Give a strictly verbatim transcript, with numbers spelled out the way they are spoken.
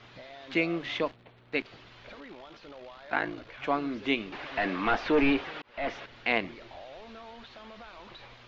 Cheng Siok Teck, Tan Chuan Jin, and Masuri S N